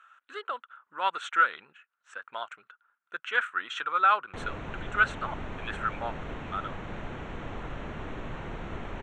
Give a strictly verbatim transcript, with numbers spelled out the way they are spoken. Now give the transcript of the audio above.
Is it not rather strange, said Marchmont, that Geoffrey should have allowed himself to be dressed up in this remarkable manner?